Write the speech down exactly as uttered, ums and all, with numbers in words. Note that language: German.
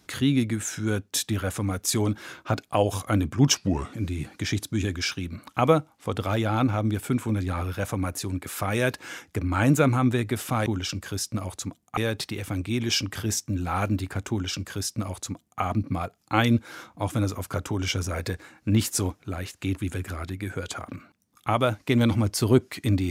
Kriege geführt. Die Reformation hat auch eine Blutspur in die Geschichtsbücher geschrieben. Aber vor drei Jahren haben wir fünfhundert Jahre Reformation gefeiert. Gemeinsam haben wir gefeiert, die katholischen Christen auch zum Abendmahl. Die evangelischen Christen laden die katholischen Christen auch zum Abendmahl ein, auch wenn es auf katholischer Seite nicht so leicht geht, wie wir gerade gehört haben. Aber gehen wir nochmal zurück in die